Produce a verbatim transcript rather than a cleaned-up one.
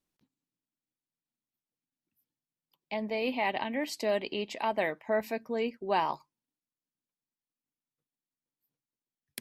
And they had understood each other perfectly well.